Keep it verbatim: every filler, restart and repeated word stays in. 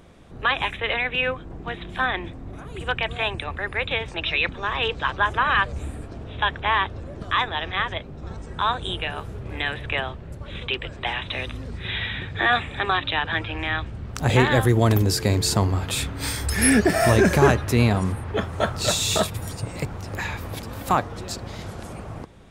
My exit interview was fun. People kept saying, don't burn bridges, make sure you're polite, blah, blah, blah. Fuck that. I let them have it. All ego, no skill. Stupid bastards. Well, I'm off job hunting now. I hate yeah. everyone in this game so much. Like, goddamn. Fuck.